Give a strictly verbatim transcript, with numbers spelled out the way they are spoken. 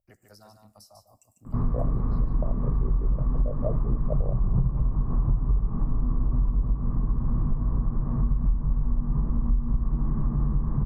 presente in passato.